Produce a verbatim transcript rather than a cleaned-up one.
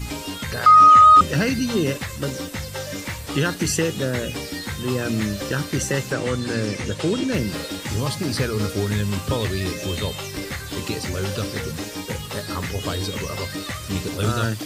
هيدي you have to set the the um you have to set that on the, the phone then. You must need to set it on the phone, and then when you pull away it goes up, it gets louder, it, it amplifies it or whatever, to make it louder. Aye.